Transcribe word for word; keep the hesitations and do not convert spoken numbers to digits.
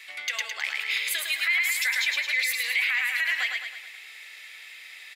dough-like. So if you kind of stretch it with your spoon, it has kind of like